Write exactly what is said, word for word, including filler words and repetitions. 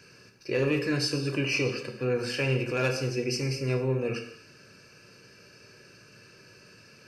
Следовательно, суд заключил, что по разрешению Декларации независимости не было нарушено.